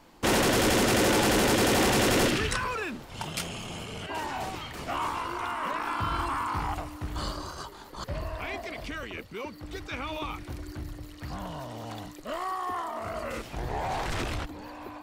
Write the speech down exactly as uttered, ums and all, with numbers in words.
I ain't gonna carry it, Bill. Get the hell up!